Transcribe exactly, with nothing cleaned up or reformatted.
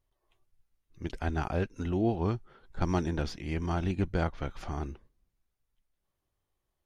Mit einer alten Lore kann man in das ehemalige Bergwerk fahren.